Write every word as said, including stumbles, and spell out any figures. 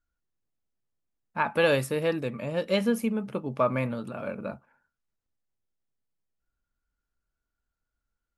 Ah, pero ese es el de... ese- Eso sí me preocupa menos, la verdad.